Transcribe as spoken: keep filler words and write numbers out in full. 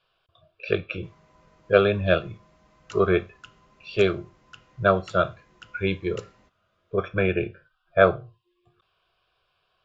Lleici, Felinheli, Gwryd, Lliw, Nawddsant, Rheibiwr, Pwllmeurig, Hewl.